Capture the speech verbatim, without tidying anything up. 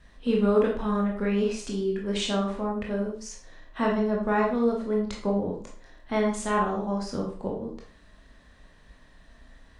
He rode upon a grey steed with shell-formed hooves, having a bridle of linked gold, and a saddle also of gold.